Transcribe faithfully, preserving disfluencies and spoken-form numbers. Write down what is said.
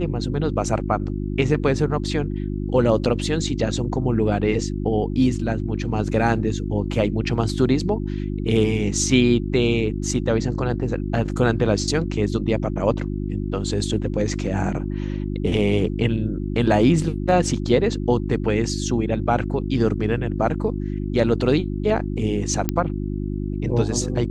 más o menos va zarpando. Ese puede ser una opción. O la otra opción, si ya son como lugares o islas mucho más grandes o que hay mucho más turismo, eh, sí te, sí te avisan con, antes, con antelación que es de un día para otro. Entonces tú te puedes quedar eh, en, en la isla si quieres, o te puedes subir al barco y dormir en el barco y al otro día eh, zarpar. Entonces Oh, hay